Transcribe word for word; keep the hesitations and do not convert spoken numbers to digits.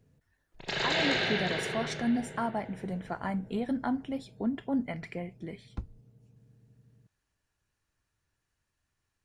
Alle Mitglieder des Vorstandes arbeiten für den Verein ehrenamtlich und unentgeltlich.